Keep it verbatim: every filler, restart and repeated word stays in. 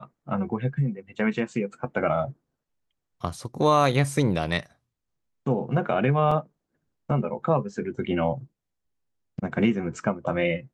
あの、ごひゃくえんでめちゃめちゃ安いやつ買ったから、あ、そこは安いんだね。そう、なんかあれは、なんだろう、カーブする時の、なんかリズムつかむため